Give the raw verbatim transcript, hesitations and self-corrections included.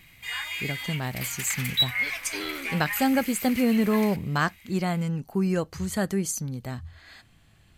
이렇게 말할 수 있습니다. 막상과 비슷한 표현으로 막이라는 고유어 부사도 있습니다.